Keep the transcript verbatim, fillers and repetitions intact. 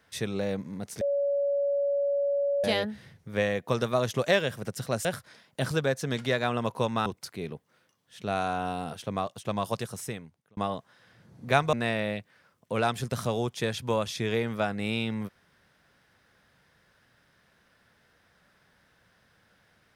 של מצליח. כן. וכל דבר יש לו ערך, ואתה צריך להסך, איך זה בעצם מגיע גם למקום מהות, כאילו, של המערכות יחסים. כלומר, גם בעולם של תחרות שיש בו עשירים ועניים,